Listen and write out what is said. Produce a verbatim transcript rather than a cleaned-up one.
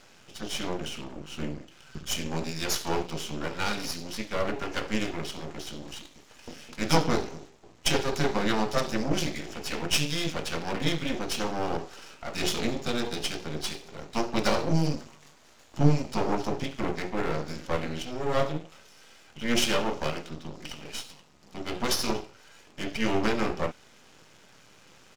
stazione su, sui, sui modi di ascolto, sull'analisi musicale per capire cosa sono queste musiche. E dopo un certo tempo abbiamo tante musiche, facciamo C D, facciamo libri, facciamo adesso internet, eccetera, eccetera. Dopo da un punto molto piccolo, che è quello di fare l'emissione radio, riusciamo a fare tutto il resto. Dunque questo è più o meno il